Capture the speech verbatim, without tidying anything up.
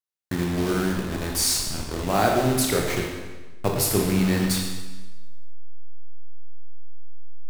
reading word and its uh, reliable instruction. Help us to lean into